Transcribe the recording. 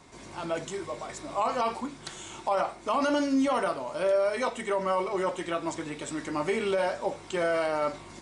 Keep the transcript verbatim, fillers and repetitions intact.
Nej men gud vad bajsnödig. Ja, ja, skit. Ja, ja. ja nej, men gör det då. Jag tycker om öl och jag tycker att man ska dricka så mycket man vill. Och